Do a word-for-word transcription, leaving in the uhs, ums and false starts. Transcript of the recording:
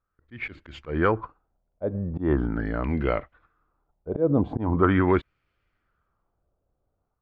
Фактически стоял отдельный ангар. Рядом с ним вдоль его